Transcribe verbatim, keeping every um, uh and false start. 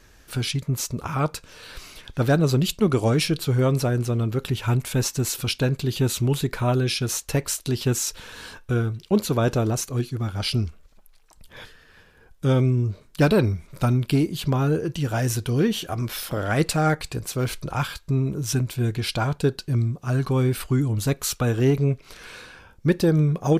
verschiedensten Art. Da werden also nicht nur Geräusche zu hören sein, sondern wirklich handfestes, verständliches, musikalisches, textliches äh, und so weiter. Lasst euch überraschen. Ähm, ja denn, dann gehe ich mal die Reise durch. Am Freitag, den zwölften achten sind wir gestartet im Allgäu, früh um sechs bei Regen, mit dem Auto